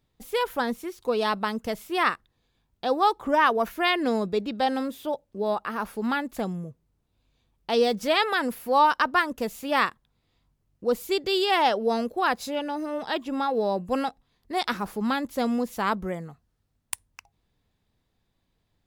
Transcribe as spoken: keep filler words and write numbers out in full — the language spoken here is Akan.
San Francisco yɛ abankɛse a ɛwɔ kuro a wɔfrɛ no Bedibenom so wɔ Ahafo-Mantam mu. Ɛyɛ Germanfoɔ abankɛse a wɔsi de yɛɛ wɔn nkoakyere no ho adwuma wɔ Bono ne Ahafo-Mantam mu saa berɛ no.